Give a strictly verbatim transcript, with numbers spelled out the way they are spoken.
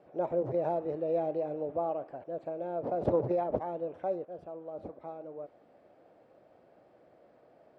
نحن في هذه الليالي المباركة نتنافس في أفعال الخير، نسأل الله سبحانه وتعالى